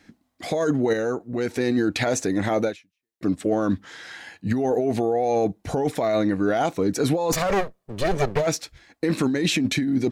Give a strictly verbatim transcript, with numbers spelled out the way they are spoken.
hardware within your testing and how that should inform your overall profiling of your athletes, as well as how to give the best information to the